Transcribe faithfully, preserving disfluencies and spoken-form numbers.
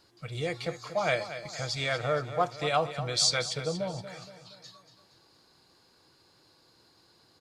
But he had kept quiet because he had heard what the alchemist said to the monk.